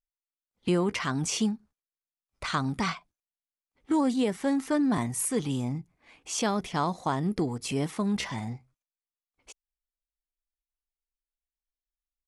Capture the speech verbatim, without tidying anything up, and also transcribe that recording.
刘长卿，唐代。落叶纷纷满寺林，萧条环堵绝风尘。